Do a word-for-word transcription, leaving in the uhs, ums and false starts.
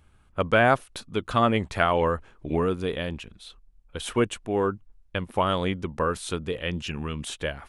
Abaft the conning tower were the engines, a switchboard, and finally the berths of the engine room staff.